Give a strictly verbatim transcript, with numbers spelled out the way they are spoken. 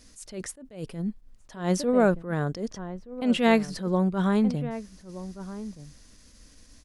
takes the bacon, ties a rope around it, and drags it along behind him.